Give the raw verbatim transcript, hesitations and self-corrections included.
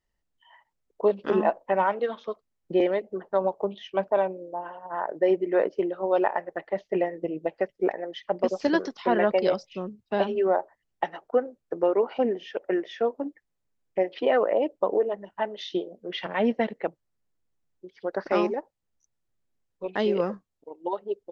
كنت اه. لا كان عندي نشاط جامد، بس ما كنتش مثلا زي دلوقتي اللي هو لا انا بكسل انزل، بكسل انا مش حابه اروح كسلة في في المكان تتحركي ده. اصلا فعلا. ايوه، انا كنت بروح الش- الشغل. كان في اوقات بقول انا همشي مش عايزه اركب، مش اه. متخيله. كنت ايوه. والله